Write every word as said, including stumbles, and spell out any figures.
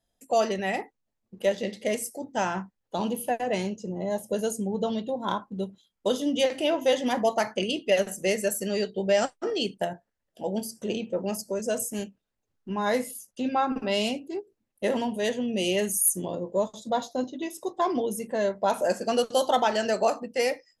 escolhe, né? O que a gente quer escutar. Tão diferente, né? As coisas mudam muito rápido. Hoje em dia, quem eu vejo mais botar clipe, às vezes, assim, no YouTube, é a Anitta. Alguns clipes, algumas coisas assim. Mas, ultimamente, eu não vejo mesmo. Eu gosto bastante de escutar música. Eu passo, assim, quando eu estou trabalhando, eu gosto de ter